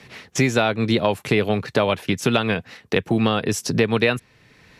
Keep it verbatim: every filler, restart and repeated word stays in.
Sie sagen, die Aufklärung dauert viel zu lange. Der Puma ist der modernste